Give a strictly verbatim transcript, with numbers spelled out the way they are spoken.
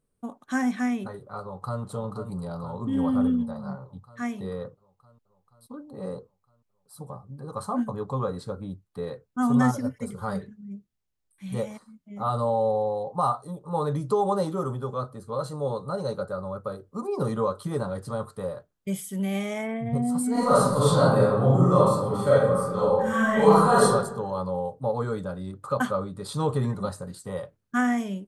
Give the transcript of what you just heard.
おはいはい。はい、あの、干潮の時にあの、う海を渡れるみたいん。なの行っはい。て、それで、そうか。で、だから3うん。泊よっかぐらいで石垣行って、あ、そん同じなやったんですよ。ぐらいですね。ははい。い。で、へえ。あのーまあ、いもうね、離島もね、いろいろ見どころあっていいんですけど、私もう何がいいかって、あの、やっぱり海の色が綺麗なのが一番良くて、ですでさすがにまね。だちょっと年なんで、潜るのはちょっと控えてますけど、はい。若い人たちと、あの、まあ、泳いだり、ぷかぷかあ、浮いて、シュノーケリングとかしたりして、はい。